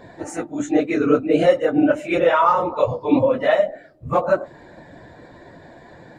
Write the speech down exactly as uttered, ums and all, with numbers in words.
इससे पूछने की जरूरत नहीं है। जब नफीर आम का हुक्म हो जाए वक्त